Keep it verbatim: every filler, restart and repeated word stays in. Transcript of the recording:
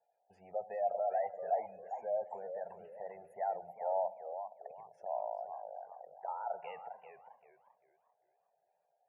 così va per la S e la X, come per differenziare un po', che non so, il target, perché